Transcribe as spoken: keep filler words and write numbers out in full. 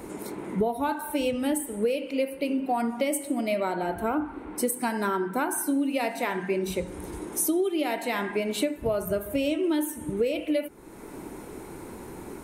बहुत famous weight lifting contest होने वाला था जिसका नाम था Surya championship. Surya championship was the famous weight lift